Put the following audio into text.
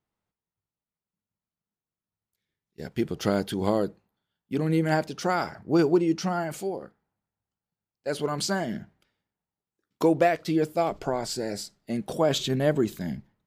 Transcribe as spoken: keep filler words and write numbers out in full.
Yeah, people try too hard. You don't even have to try. What, what are you trying for? That's what I'm saying. Go back to your thought process and question everything.